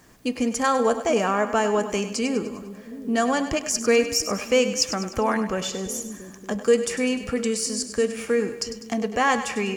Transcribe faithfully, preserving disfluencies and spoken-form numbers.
You can tell what they are by what they do. No one picks grapes or figs from thorn bushes. A good tree produces good fruit, and a bad tree